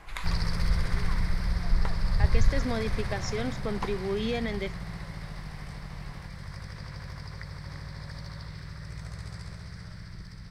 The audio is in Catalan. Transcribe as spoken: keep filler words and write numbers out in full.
Aquestes modificacions contribuïen en definitiva